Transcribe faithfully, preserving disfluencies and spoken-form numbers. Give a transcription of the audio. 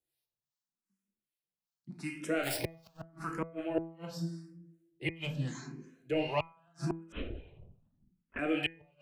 You keep Travis around for a couple more years, even if you don't run as much, have him do